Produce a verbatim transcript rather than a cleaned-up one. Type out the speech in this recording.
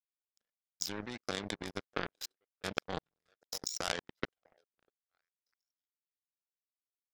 Zerbe claimed to be the first, and only, society photographer.